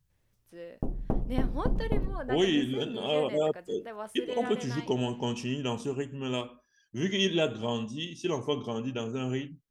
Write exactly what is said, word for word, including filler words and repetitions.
ね、本当にもうなんかにせんOui, le n ah, にじゅうねんとか絶対忘れen ら fait, れ tu な joues い。comment continuer dans ce rythme-là. Vu qu'il a grandi, si l'enfant grandit dans un rythme